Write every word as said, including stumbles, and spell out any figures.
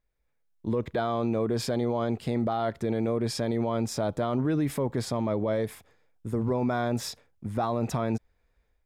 Look down, notice anyone, came back, didn't notice anyone, sat down, really focus on my wife, the romance, Valentine's.